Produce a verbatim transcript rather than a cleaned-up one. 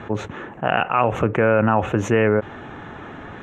uh, AlphaGo and AlphaZero.